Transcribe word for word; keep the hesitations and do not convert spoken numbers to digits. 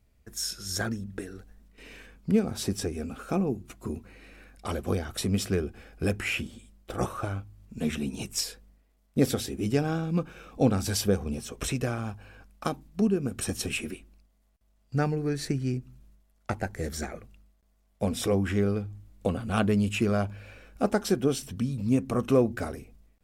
zalíbil. Měla sice jen chaloupku, ale voják si myslel lepší trocha nežli nic. Něco si vydělám, ona ze svého něco přidá a budeme přece živi. Namluvil si ji a také vzal. On sloužil, ona nádeničila a tak se dost bídně protloukali.